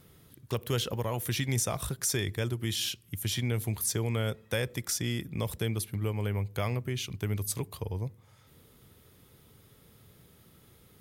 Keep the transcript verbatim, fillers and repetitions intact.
Ich glaube, du hast aber auch verschiedene Sachen gesehen, gell? Du bist in verschiedenen Funktionen tätig gewesen, nachdem du beim Blömerlehmann gegangen bist und dann wieder zurückgekommen, oder?